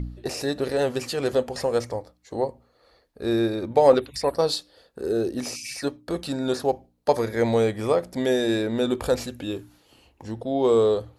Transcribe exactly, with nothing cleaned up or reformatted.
essayer de réinvestir les vingt pour cent restantes, tu vois. Et bon, les pourcentages, euh, il se peut qu'ils ne soient pas vraiment exacts, mais, mais le principe y est. Du coup, euh,